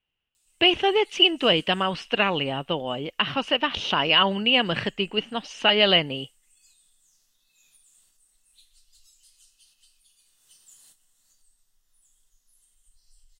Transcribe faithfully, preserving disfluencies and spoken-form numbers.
Beth oeddet ti'n dweud am Awstralia ddoe, achos efallai awn ni am ychydig wythnosau eleni?